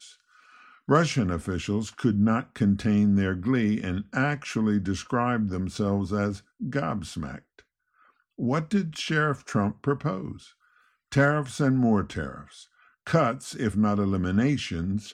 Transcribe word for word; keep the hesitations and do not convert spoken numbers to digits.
Russian officials could not contain their glee and actually described themselves as gobsmacked. What did Sheriff Trump propose? Tariffs and more tariffs. Cuts, if not eliminations,